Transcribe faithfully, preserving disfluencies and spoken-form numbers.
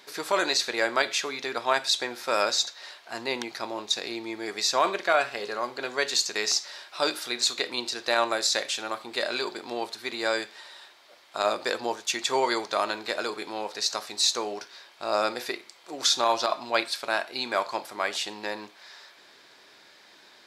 If you're following this video, make sure you do the Hyperspin first and then you come on to Emu Movie. So I'm going to go ahead and I'm going to register this. Hopefully this will get me into the download section and I can get a little bit more of the video, uh, a bit more of the tutorial done and get a little bit more of this stuff installed. Um, if it all snarls up and waits for that email confirmation, then